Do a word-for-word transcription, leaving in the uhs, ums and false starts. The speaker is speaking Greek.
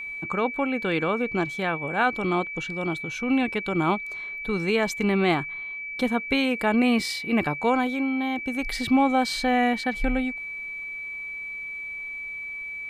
Ακρόπολη, το Ηρώδειο, την Αρχαία Αγορά, το ναό του Ποσειδώνα στο Σούνιο και το ναό του Δία στην Εμαία. Και θα πει κανείς, είναι κακό να γίνουν επιδείξεις μόδας σε, σε αρχαιολογικού?